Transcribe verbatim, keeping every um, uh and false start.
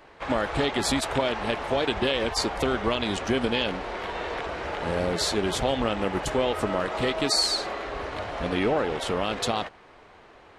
Markakis, he's quite had quite a day. That's the third run he's driven in, as it is home run number twelve for Markakis, and the Orioles are on top.